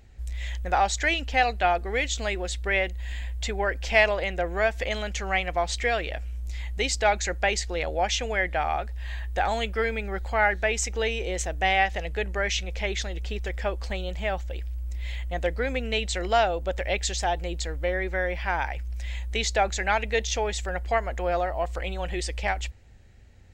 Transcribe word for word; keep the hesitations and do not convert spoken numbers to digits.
Now, the Australian cattle dog originally was bred to work cattle in the rough inland terrain of Australia. These dogs are basically a wash and wear dog. The only grooming required basically is a bath and a good brushing occasionally to keep their coat clean and healthy. Now, their grooming needs are low, but their exercise needs are very, very high. These dogs are not a good choice for an apartment dweller or for anyone who's a couch